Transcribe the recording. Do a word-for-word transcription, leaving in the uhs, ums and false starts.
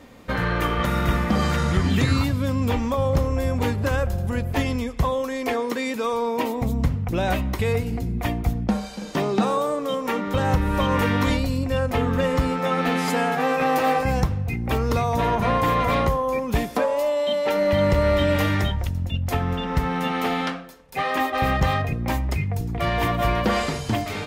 You leave in the morning with everything you own in your little black cave, alone on the platform, the wind and the rain on the sad and lonely face.